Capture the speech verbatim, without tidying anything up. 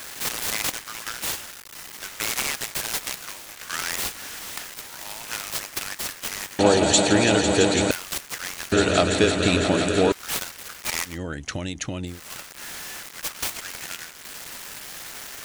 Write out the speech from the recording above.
Was three hundred fifty of fifteen point four. January twenty twenty.